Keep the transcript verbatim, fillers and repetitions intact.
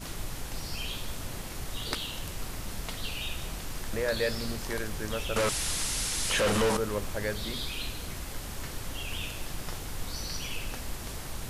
ليه اللي هي الميني سيريز زي مثلا تشيرنوبل والحاجات دي.